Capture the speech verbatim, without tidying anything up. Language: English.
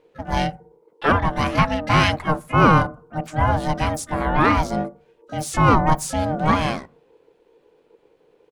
Out of the heavy bank of fog which rose against the horizon, he saw what seemed land.